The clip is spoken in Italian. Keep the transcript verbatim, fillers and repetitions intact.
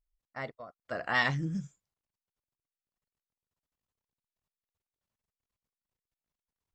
Harry Potter, eh.